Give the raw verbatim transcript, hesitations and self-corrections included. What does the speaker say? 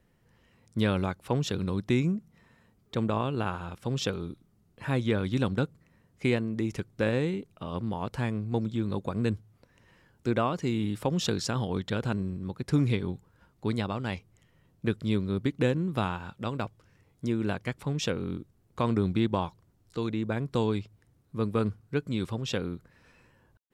Nhờ loạt phóng sự nổi tiếng, trong đó là phóng sự hai giờ dưới lòng đất khi anh đi thực tế ở mỏ than Mông Dương ở Quảng Ninh. Từ đó thì phóng sự xã hội trở thành một cái thương hiệu của nhà báo này, được nhiều người biết đến và đón đọc, như là các phóng sự Con đường bia bọt, Tôi đi bán tôi, vân vân, rất nhiều phóng sự.